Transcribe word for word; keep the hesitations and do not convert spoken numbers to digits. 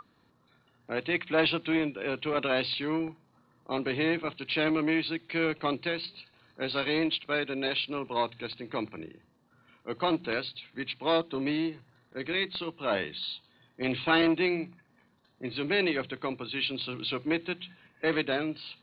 I take pleasure to, uh, to address you on behalf of the Chamber Music uh, Contest as arranged by the National Broadcasting Company, a contest which brought to me a great surprise in finding in so many of the compositions submitted evidence